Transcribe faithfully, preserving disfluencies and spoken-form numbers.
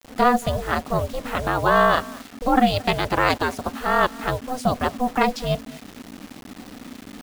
เก้าสิงหาคมที่ผ่านมาว่าบุหรี่เป็นอันตรายต่อสุขภาพทั้งผู้สูบและผู้ใกล้ชิด